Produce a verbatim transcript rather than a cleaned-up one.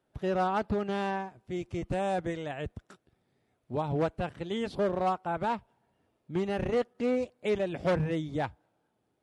قراءتنا في كتاب العتق، وهو تخليص الرقبة من الرق إلى الحرية.